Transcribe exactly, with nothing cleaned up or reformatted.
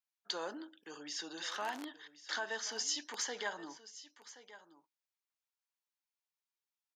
L'automne, le ruisseau de Fragnes traverse aussi pour Sagarno.